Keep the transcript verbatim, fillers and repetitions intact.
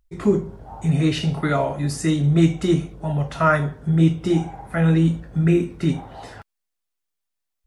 put in Haitian Creole, you say mettez one more time, mettez. Finally, mettez.